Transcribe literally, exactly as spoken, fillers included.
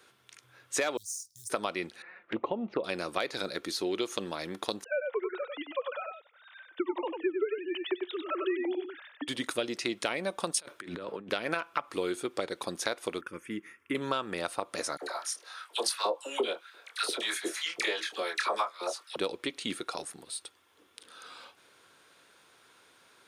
Servus, hier ist der Martin. Willkommen zu einer weiteren Episode von meinem Konzept. Wie du die Qualität deiner Konzertbilder und deiner Abläufe bei der Konzertfotografie immer mehr verbessern kannst. Und zwar ohne, dass du dir für viel Geld neue Kameras oder Objektive kaufen musst.